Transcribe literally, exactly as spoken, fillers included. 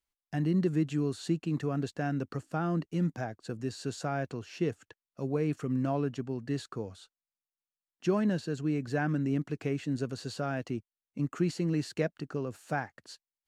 and individuals seeking to understand the profound impacts of this societal shift away from knowledgeable discourse. Join us as we examine the implications of a society increasingly skeptical of facts